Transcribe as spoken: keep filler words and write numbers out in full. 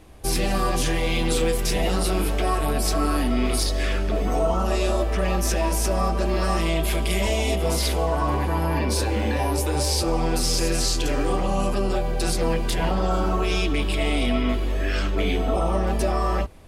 Fill dreams with tales of better times. The royal princess of the night forgave us for our crimes, and as the solar sister overlooked us nocturnal we became. We wore a dark